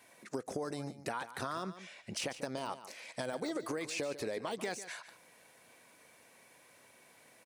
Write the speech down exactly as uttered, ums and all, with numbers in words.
recording dot com and check them out. And uh, we have a great show today. My guest...